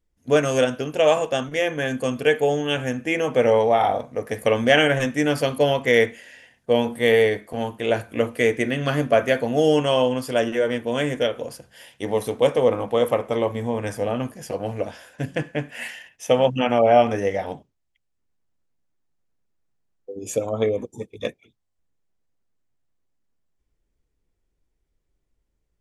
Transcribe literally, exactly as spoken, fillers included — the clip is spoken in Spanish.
Bueno, durante un trabajo también me encontré con un argentino, pero wow, lo que es colombiano y argentino son como que, como que, como que las- los que tienen más empatía con uno, uno se la lleva bien con ellos y tal cosa. Y por supuesto, bueno, no puede faltar los mismos venezolanos que somos los, somos una novedad donde llegamos. Y somos